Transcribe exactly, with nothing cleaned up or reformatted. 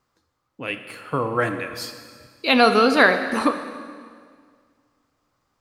Like, horrendous. Yeah, no, those are